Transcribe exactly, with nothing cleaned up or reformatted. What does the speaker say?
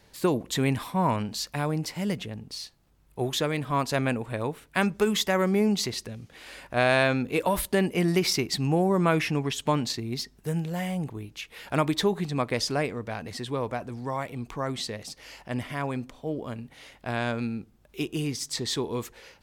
thought to enhance our intelligence, also enhance our mental health and boost our immune system. Um, it often elicits more emotional responses than language. And I'll be talking to my guests later about this as well, about the writing process and how important um, it is to sort of